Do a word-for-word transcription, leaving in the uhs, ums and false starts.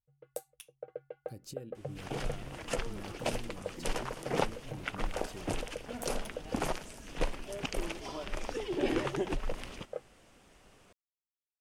Acel i wi